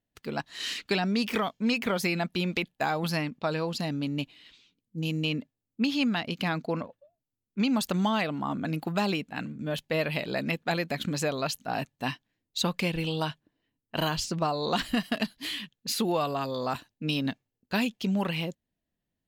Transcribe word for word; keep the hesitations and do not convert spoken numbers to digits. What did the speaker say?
Kyllä, kyllä mikro, mikro siinä pimpittää usein, paljon useammin, niin, niin, niin mihin mä ikään kuin, millaista maailmaa mä niin kuin välitän myös perheelle, niin että välitäänkö mä sellaista, että sokerilla, rasvalla, suolalla, niin kaikki murheet